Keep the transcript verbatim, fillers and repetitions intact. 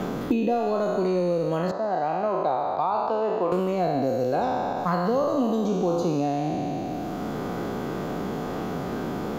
ஸ்பீடாக ஓடக்கூடிய ஒரு மனுஷன் ரன் அவுட்டா பார்க்கவே கொடுமையாக இருந்ததில்ல. அதோடு முடிஞ்சு போச்சுங்க.